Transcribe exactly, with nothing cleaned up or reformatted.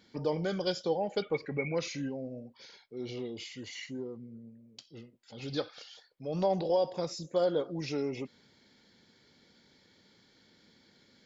Dans le même restaurant, en fait, parce que ben, moi, je suis, en- euh, je, je, je suis, euh, je, enfin, je veux dire, mon endroit principal où je, je